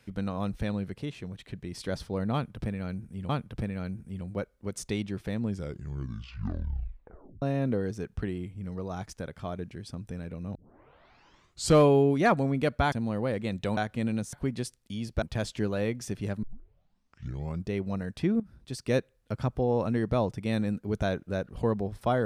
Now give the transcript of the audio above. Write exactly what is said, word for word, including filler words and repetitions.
you've been on family vacation, which could be stressful or not, depending on, you know, depending on, you know, what, what stage your family's at. You know, are these young land, or is it pretty, you know, relaxed at a cottage or something? I don't know. So yeah, when we get back, similar way, again, don't back in in a sec. We just ease back, test your legs. If you haven't, you know, on day one or two, just get a couple under your belt again. And with that, that horrible fire